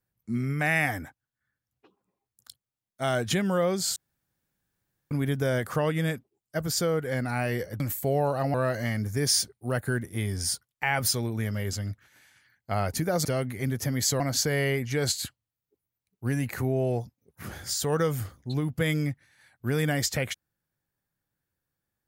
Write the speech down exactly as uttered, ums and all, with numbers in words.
man. Uh, Jim Rose, when we did the Crawl Unit episode, and I did four Aurora, and this record is absolutely amazing. Uh, two thousand dug into Temisoara. I want to say just really cool, sort of looping, really nice texture.